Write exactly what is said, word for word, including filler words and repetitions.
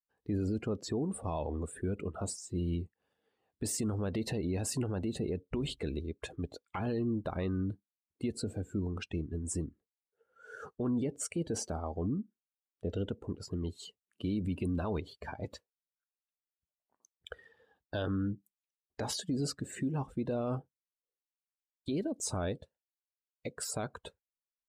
diese Situation vor Augen geführt und hast sie, bist sie nochmal detailliert, hast sie nochmal detailliert durchgelebt mit allen deinen dir zur Verfügung stehenden Sinnen. Und jetzt geht es darum, der dritte Punkt ist nämlich G wie Genauigkeit, ähm, dass du dieses Gefühl auch wieder jederzeit exakt